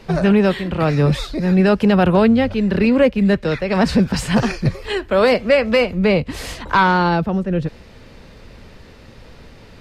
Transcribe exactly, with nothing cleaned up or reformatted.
Déu-n'hi-do, quins rotllos. Déu-n'hi-do, quina vergonya, quin riure i quin de tot, eh, que m'has fet passar. Però bé, bé, bé, bé. Uh, fa molta il·lusió.